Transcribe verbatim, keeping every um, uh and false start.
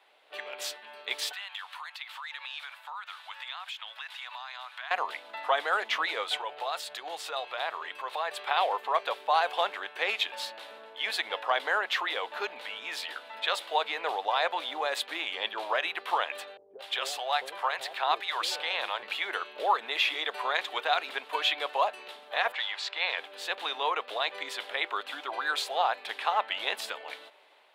Extend your printing freedom even further with the optional lithium-ion battery. Primera Trio's robust dual-cell battery provides power for up to five hundred pages. Using the Primera Trio couldn't be easier. Just plug in the reliable U S B and you're ready to print. Just select print, copy, or scan on computer, or initiate a print without even pushing a button. After you've scanned, simply load a blank piece of paper through the rear slot to copy instantly.